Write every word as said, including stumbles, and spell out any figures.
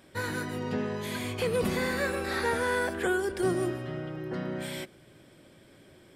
힘든 하루도